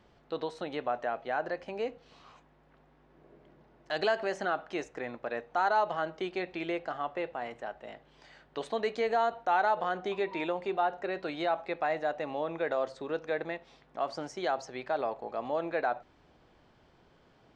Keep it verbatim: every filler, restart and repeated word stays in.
तो दोस्तों ये बातें आप याद रखेंगे। अगला क्वेश्चन आपकी स्क्रीन पर है, तारा भांति के टीले कहाँ पे पाए जाते हैं। दोस्तों देखिएगा, तारा भांति के टीलों की बात करें तो ये आपके पाए जाते हैं मोहनगढ़ और सूरतगढ़ में। ऑप्शन सी आप सभी का लॉक होगा, मोहनगढ़ आप